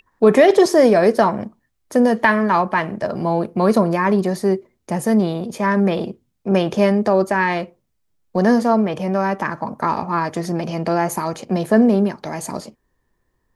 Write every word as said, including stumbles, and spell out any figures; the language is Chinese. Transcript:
我觉得就是有一种真的当老板的某某一种压力，就是假设你现在每每天都在，我那个时候每天都在打广告的话，就是每天都在烧钱，每分每秒都在烧钱。